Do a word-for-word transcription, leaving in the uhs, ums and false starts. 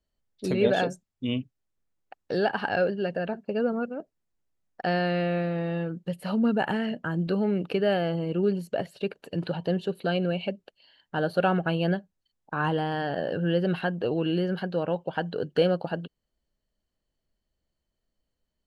ليه تبقاش بقى؟ أصلا. مم. لا هقول لك، انا رحت كذا مره. آه بس هما بقى عندهم كده رولز بقى ستريكت، انتوا هتمشوا في لاين واحد على سرعه معينه، على لازم حد ولازم حد وراك وحد قدامك وحد